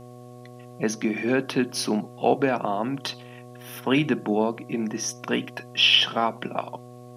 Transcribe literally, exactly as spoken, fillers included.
Es gehörte zum Oberamt Friedeburg im Distrikt Schraplau.